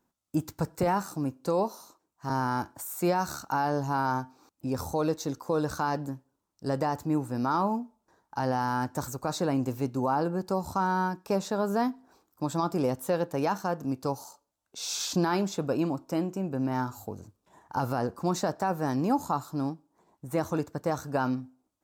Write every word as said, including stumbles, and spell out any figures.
התפתח מתוך השיח על היכולת של כל אחד לדעת מי הוא ומה הוא, על התחזוקה של האינדיבידואל בתוך הקשר הזה, כמו שאמרתי, לייצר את היחד מתוך שניים שבאים אותנטיים ב-מאה אחוז. אבל כמו שאתה ואני הוכחנו, זה יכול להתפתח גם